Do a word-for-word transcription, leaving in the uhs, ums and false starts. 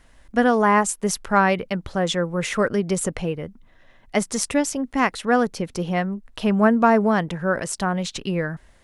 But alas, this pride and pleasure were shortly dissipated, as distressing facts relative to him came one by one to her astonished ear.